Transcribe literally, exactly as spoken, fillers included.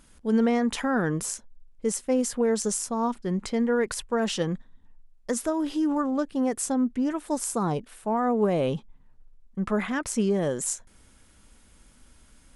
When the man turns, his face wears a soft and tender expression, as though he were looking at some beautiful sight far away, and perhaps he is.